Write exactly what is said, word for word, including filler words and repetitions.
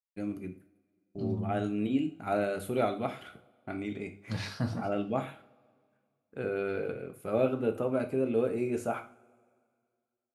جامد جدًا. وعلى إمم. النيل على سوري على البحر، على النيل إيه، على البحر آآ، فواخدة طابع كده اللي هو إيه صح